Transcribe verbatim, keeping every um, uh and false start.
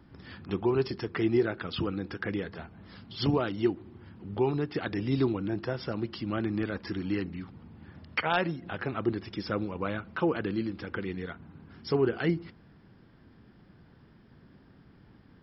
da gwamnati ta kai naira kasuwan nan ta karya ta zuwa yau gwamnati a dalilin wannan ta samu kimanin naira tiriliyan biyu ƙari akan abin da take samu a baya kawai a dalilin ta karya naira saboda ai